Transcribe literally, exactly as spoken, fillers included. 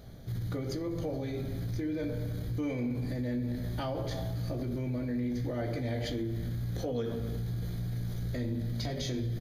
go through a pulley, through the boom, and then out of the boom underneath where I can actually pull it and tension